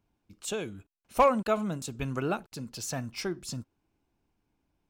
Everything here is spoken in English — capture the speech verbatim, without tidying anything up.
Two, foreign governments have been reluctant to send troops into